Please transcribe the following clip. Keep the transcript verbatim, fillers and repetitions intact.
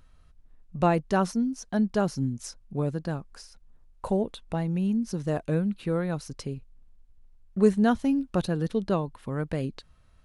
By dozens and dozens were the ducks, caught by means of their own curiosity, with nothing but a little dog for a bait.